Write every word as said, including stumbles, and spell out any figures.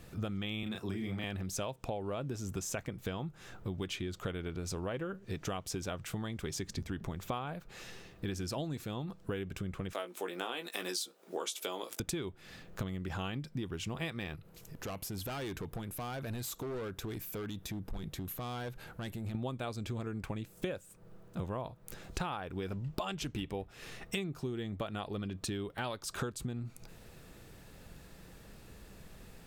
the main leading man himself, Paul Rudd. This is the second film of which he is credited as a writer. It drops his average film rating to a sixty-three point five. It is his only film rated between twenty-five and forty-nine, and his worst film of the two, coming in behind the original Ant-Man. It drops his value to a point five and his score to a thirty-two point two five, ranking him one thousand two hundred twenty-fifth overall, tied with a bunch of people, including but not limited to Alex Kurtzman,